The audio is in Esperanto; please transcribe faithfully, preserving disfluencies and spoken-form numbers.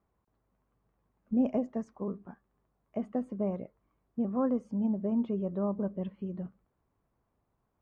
Mi estas kulpa; estas vere, mi volis min venĝi je duobla perfido.